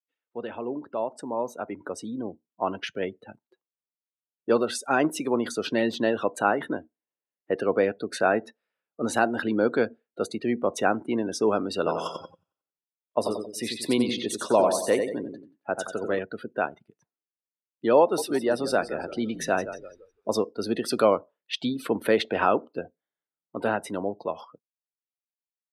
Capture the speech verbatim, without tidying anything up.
wo der Halunk dazumals auch beim Casino angesprayt hat. Ja, das ist das Einzige, was ich so schnell, schnell zeichnen kann, hat Roberto gesagt. Und es hat ein bisschen mögen, dass die drei Patientinnen so haben müssen lachen. Also, es ist zumindest ein klares Statement, hat sich der Roberto verteidigt. Ja, das würde ich auch so sagen, hat Lili gesagt. Also, das würde ich sogar steif und fest behaupten. Und dann hat sie nochmal gelacht.